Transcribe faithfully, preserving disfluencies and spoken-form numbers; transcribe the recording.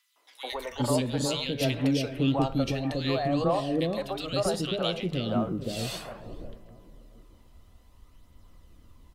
con quelle grosse così a centocinquanta duecento euro e poi tutto il resto è pratica.